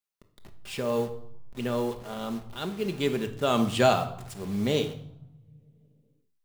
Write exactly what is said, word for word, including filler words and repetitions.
So, you know, um, I'm going to give it a thumbs up for me.